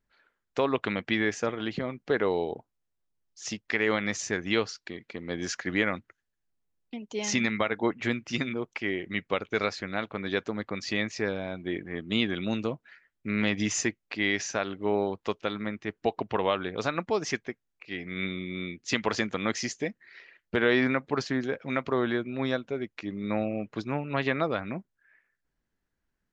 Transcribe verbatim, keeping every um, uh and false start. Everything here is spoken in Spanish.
todo lo que me pide esa religión, pero sí creo en ese Dios que, que me describieron. Sin Entiendo. embargo, yo entiendo que mi parte racional, cuando ya tomé conciencia de, de mí, del mundo, me dice que es algo totalmente poco probable. O sea, no puedo decirte que mm, cien por ciento no existe, pero hay una posibilidad, una probabilidad muy alta de que no, pues no, no haya nada, ¿no?